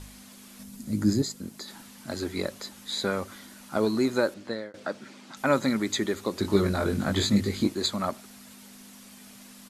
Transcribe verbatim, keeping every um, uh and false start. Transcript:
existent as of yet. So I will leave that there. I, I don't think it'll be too difficult to glue a nut in. I just need to heat this one up